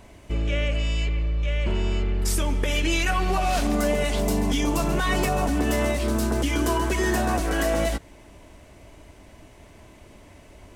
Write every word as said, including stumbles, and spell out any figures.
So baby, don't worry, you are my only, you won't be lonely.